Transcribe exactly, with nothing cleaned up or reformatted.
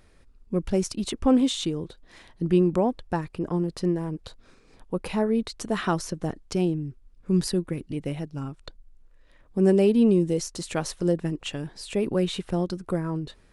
were placed each upon his shield, and being brought back in honour to Nantes, were carried to the house of that dame, whom so greatly they had loved. When the lady knew this distrustful adventure, straightway she fell to the ground,